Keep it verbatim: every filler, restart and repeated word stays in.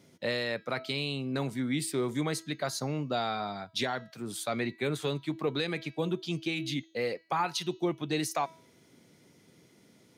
É, para quem não viu isso, eu vi uma explicação da, de árbitros americanos falando que o problema é que quando o Kincaid, é, parte do corpo dele está